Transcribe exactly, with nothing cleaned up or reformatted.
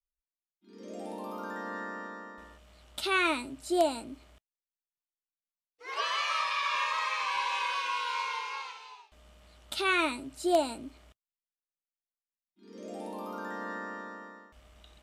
看见，看见。